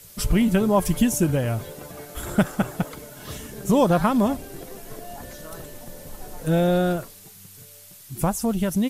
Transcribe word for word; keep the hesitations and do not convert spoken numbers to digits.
Spring ich dann immer auf die Kiste hinterher. So, das haben wir. Äh, was wollte ich als nächstes?